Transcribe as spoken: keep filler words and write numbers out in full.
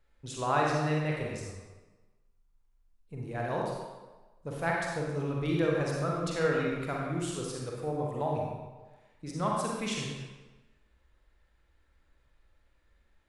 which lies in their mechanism. In the adult, the fact that the libido has momentarily become useless in the form of longing is not sufficient